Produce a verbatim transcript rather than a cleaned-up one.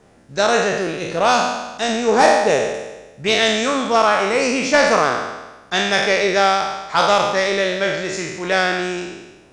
درجة الإكراه أن يهدد بأن ينظر إليه شذرا، أنك إذا حضرت إلى المجلس الفلاني